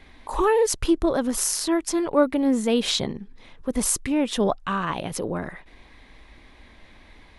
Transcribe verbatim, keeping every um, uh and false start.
Choirs people of a certain organization with a spiritual eye, as it were.